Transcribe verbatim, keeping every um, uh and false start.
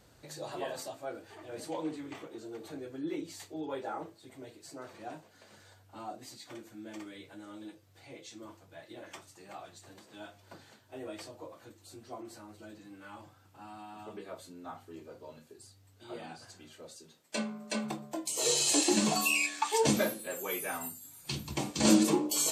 because it'll have yeah. other stuff over. Anyway, so what I'm going to do really quickly is I'm going to turn the release all the way down so you can make it snappier. Uh, this is coming from memory, and then I'm going to pitch them up a bit. You don't have to do that, I just tend to do it. Anyway, so I've got like a, some drum sounds loaded in now. Um, Probably have some N A F reverb on if it's yeah. to be trusted. They're way down.